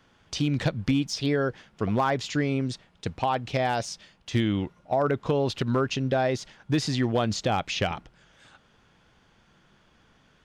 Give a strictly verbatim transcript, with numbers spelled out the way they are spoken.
team beats here, from live streams to podcasts to articles to merchandise. This is your one-stop shop.